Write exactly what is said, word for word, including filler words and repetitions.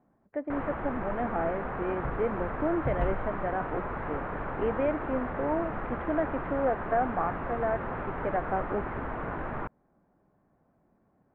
একটা জিনিসটা খুব মনে হয় যে যে নতুন জেনারেশন যারা হচ্ছে এদের কিন্তু কিছু না কিছু একটা মার্শাল আর্ট শিখে রাখা উচিত।